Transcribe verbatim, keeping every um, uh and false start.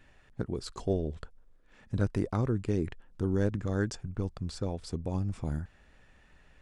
It was cold, and at the outer gate the Red Guards had built themselves a bonfire.